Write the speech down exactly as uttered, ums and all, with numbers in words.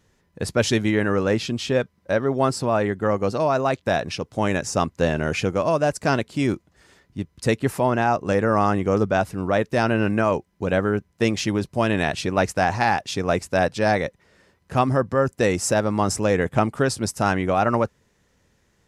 especially if you're in a relationship, every once in a while your girl goes, oh, I like that. And she'll point at something, or she'll go, oh, that's kind of cute. You take your phone out later on, you go to the bathroom, write down in a note whatever thing she was pointing at. She likes that hat. She likes that jacket. Come her birthday seven months later, come Christmas time, you go, I don't know what